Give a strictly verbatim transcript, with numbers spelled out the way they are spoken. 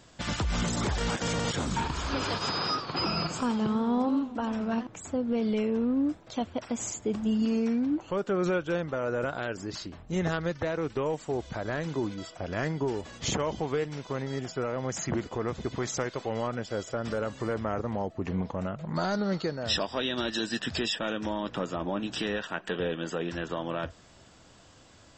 سلام، برعکس ولو کف استدیو. خودتو بذار جای این برادران ارزشی. این همه در و داف و پلنگ و یوز پلنگ و شاخ و ول میکنی میری سراغ ما سیبیل کلوف که پشت سایت قمار نشستن دارن پول مردم آپولی میکنن. معلومه که نه. شاخهای مجازی تو کشور ما تا زمانی که خط قرمزای نظام رو